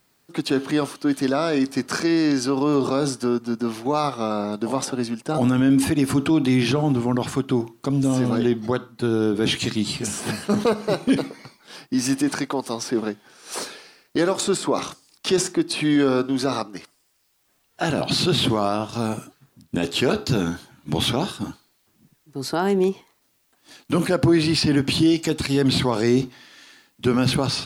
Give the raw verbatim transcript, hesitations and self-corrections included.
Que tu as pris en photo était là et était très heureux, heureuse de, de, de, voir, de voir ce résultat. On a même fait les photos des gens devant leurs photos, comme dans les boîtes de vache qui rit. Ils étaient très contents, c'est vrai. Et alors ce soir, qu'est-ce que tu nous as ramené? Alors ce soir, Natiote, bonsoir. Bonsoir Rémi. Donc la poésie c'est le pied, quatrième soirée. Demain soir